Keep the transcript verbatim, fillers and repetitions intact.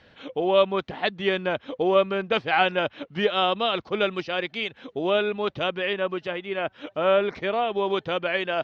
ومتحديا ومندفعا بآمال كل المشاركين والمتابعين مشاهدينا الكرام ومتابعينا